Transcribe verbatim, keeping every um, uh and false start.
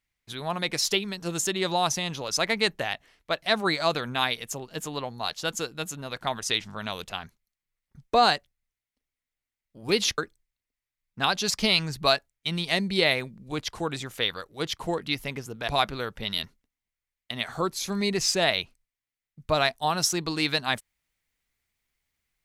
because we want to make a statement to the city of Los Angeles. Like, I get that. But every other night, it's a, it's a little much. That's a that's another conversation for another time. But which court, not just Kings, but in the N B A, which court is your favorite? Which court do you think is the best? Popular opinion. And it hurts for me to say, but I honestly believe it, and I